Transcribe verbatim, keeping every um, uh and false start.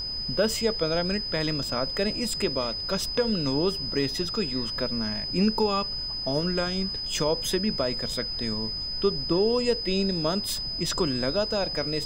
दस या पंद्रह मिनट पहले मसाज करें। इसके बाद कस्टम नोज़ ब्रेसेस को यूज़ करना है। इनको आप ऑनलाइन शॉप से भी बाई कर सकते हो। तो दो या तीन मंथ्स इसको लगातार करने